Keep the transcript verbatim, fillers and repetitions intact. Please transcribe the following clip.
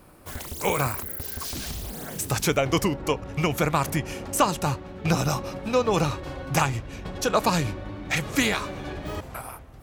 Ora! Sta cedendo tutto! Non fermarti! Salta! No, no, non ora! Dai, ce la fai! E via!